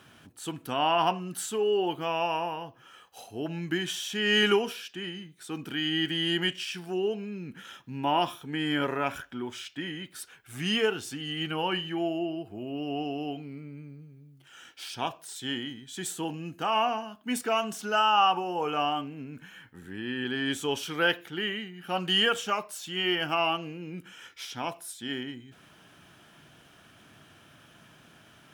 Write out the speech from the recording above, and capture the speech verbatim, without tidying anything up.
Zum Tanzoga, komm bischi lustigs und redi mit Schwung, mach mir recht lustigs, wir sind noch jung. Schatzi, es ist Sonntag, mis ganz Labo lang, will ich so schrecklich an dir, Schatzi, hang, Schatzi.